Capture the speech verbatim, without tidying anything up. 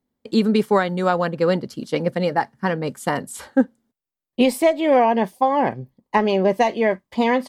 even before I knew I wanted to go into teaching, if any of that kind of makes sense. You said you were on a farm. I mean, was that your parents'